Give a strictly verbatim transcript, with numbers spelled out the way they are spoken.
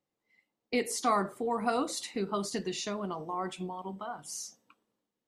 It starred four hosts who hosted the show in a large model bus.